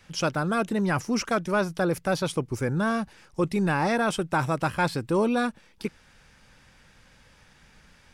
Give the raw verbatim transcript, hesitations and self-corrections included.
του σατανά ότι είναι μια φούσκα, ότι βάζετε τα λεφτά σας στο πουθενά, ότι είναι αέρας, ότι θα τα χάσετε όλα. Και